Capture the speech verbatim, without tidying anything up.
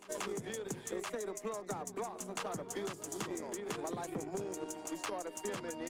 They say the plug got blocks, I'm trying to build some shit. My life a movie, we started filming,